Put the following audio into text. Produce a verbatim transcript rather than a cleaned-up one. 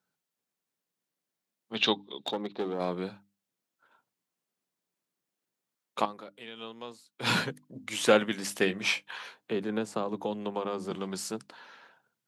Ve çok komik de bir abi. Kanka inanılmaz güzel bir listeymiş. Eline sağlık, on numara hazırlamışsın.